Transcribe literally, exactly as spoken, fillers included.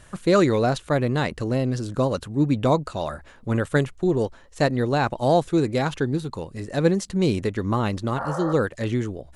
Her failure last Friday night to land Missus Gullett's ruby dog collar when her French poodle sat in your lap all through the Gaster musical is evidence to me that your mind's not as alert as usual.